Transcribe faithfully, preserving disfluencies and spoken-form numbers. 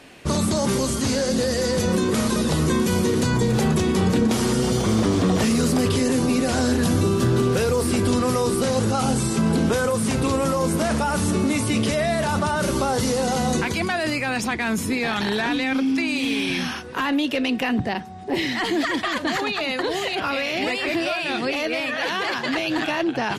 Los ojos tienen, ellos me quieren mirar, pero si tú no los dejas, pero si tú no los dejas, ni siquiera parpadear. ¿A quién va dedicada esta canción? Lali Ortiz. A mí, que me encanta. Muy bien, muy bien. A ver, muy bien, muy bien. Me encanta.